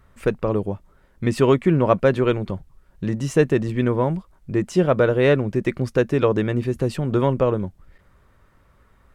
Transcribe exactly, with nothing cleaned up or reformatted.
faite par le roi. Mais ce recul n'aura pas duré longtemps. Les dix-sept et dix-huit novembre, des tirs à balles réelles ont été constatés lors des manifestations devant le Parlement.